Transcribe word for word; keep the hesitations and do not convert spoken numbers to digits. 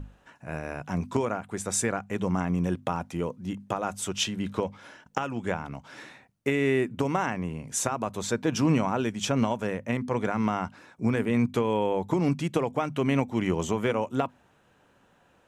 eh, ancora questa sera e domani nel patio di Palazzo Civico a Lugano. E domani, sabato sette giugno alle diciannove, è in programma un evento con un titolo quantomeno curioso, ovvero la